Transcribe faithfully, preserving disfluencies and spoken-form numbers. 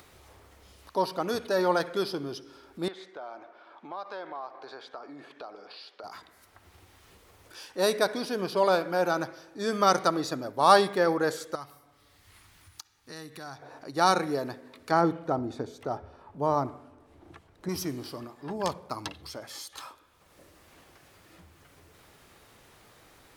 Koska nyt ei ole kysymys mistään matemaattisesta yhtälöstä. Eikä kysymys ole meidän ymmärtämisemme vaikeudesta, eikä järjen käyttämisestä, vaan kysymys on luottamuksesta.